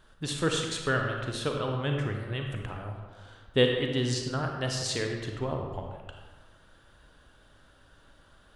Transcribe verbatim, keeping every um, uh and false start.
This first experiment is so elementary and infantile that it is not necessary to dwell upon it.